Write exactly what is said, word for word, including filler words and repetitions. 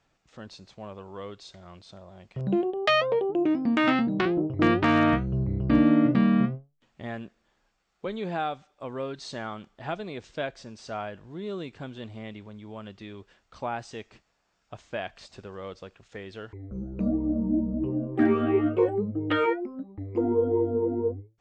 for instance, one of the Rhodes sounds I like. And when you have a Rhodes sound, having the effects inside really comes in handy when you want to do classic effects to the Rhodes, like a phaser.